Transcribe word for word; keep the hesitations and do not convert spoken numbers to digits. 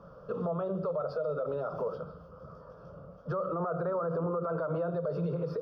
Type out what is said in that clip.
momento para hacer determinadas cosas. Yo no me atrevo en este mundo tan cambiante para decir que es